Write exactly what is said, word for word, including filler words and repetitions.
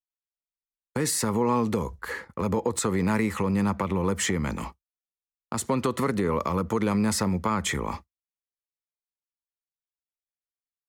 Pes sa volal Doc, lebo otcovi narýchlo nenapadlo lepšie meno. Aspoň to tvrdil, ale podľa mňa sa mu páčilo.